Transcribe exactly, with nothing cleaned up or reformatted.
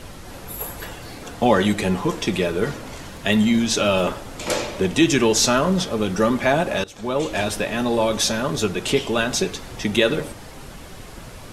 Or you can hook together and use uh, the digital sounds of a drum pad as well as the analog sounds of the kick lancet together